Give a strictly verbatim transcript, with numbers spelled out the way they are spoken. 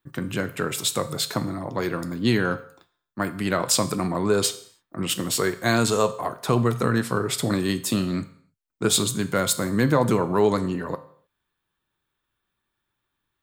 conjecture as to stuff that's coming out later in the year. Might beat out something on my list. I'm just going to say, as of October thirty-first, twenty eighteen, this is the best thing. Maybe I'll do a rolling year.